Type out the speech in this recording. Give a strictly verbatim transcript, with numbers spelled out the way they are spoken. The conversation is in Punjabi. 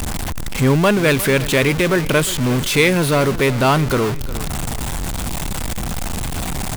ਹਿਊਮਨ ਵੈਲਫੇਅਰ ਚੈਰੀਟੇਬਲ ਟਰਸਟ ਨੂੰ ਛੇ ਹਜ਼ਾਰ ਰੁਪਏ ਦਾਨ ਕਰੋ।